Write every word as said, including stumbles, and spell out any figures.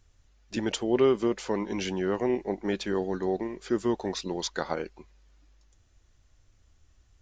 Die Methode wird von Ingenieuren und Meteorologen für wirkungslos gehalten.